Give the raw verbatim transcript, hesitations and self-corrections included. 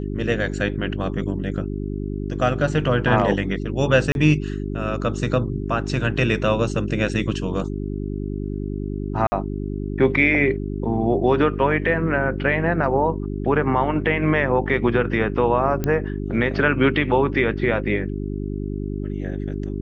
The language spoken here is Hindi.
मिलेगा एक्साइटमेंट वहां पे घूमने का। तो कालका से टॉय ट्रेन ले हाँ। लेंगे फिर, वो वैसे भी अ, कम से कम पाँच छः घंटे लेता होगा, समथिंग ऐसे ही कुछ होगा। हाँ, क्योंकि वो, वो जो टॉय ट्रेन ट्रेन है ना, वो पूरे माउंटेन में होके गुजरती है, तो वहां से हाँ हाँ, नेचुरल ब्यूटी बहुत ही अच्छी आती है। बढ़िया है फिर तो।